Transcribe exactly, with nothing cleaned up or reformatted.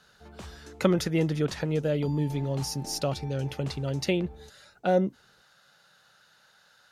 Coming to the end of your tenure there, you're moving on since starting there in twenty nineteen. Um,